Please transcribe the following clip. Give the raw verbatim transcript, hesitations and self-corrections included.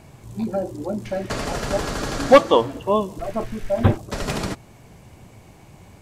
He had one time. What the? Oh.